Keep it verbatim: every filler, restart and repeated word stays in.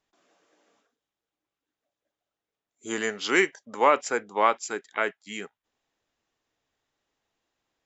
геленджик двадцать двадцать один